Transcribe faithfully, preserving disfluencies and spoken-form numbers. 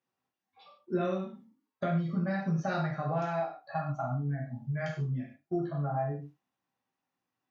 แล้วตอนนี้คุณแม่คุณทราบไหมครับว่าทางสามีใหม่ของคุณแม่คุณเนี่ยผู้ทำร้าย